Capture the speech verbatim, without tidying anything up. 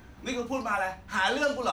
นี่กูพูดมาอะไรหาเรื่องกูเหรอ